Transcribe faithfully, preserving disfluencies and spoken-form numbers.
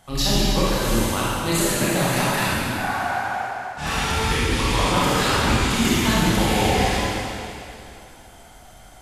ฟังก์ชันรถอัตโนมัติในสถานการณ์ขับขันเป็นอุปกรณ์มาตรฐานที่ติดตั้งในโมโห